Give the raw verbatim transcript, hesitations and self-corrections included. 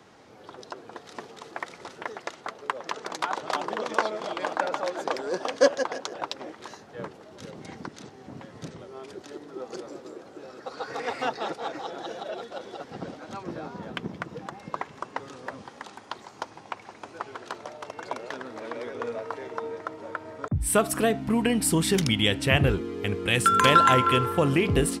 Subscribe Prudent Social Media channel and press bell icon for latest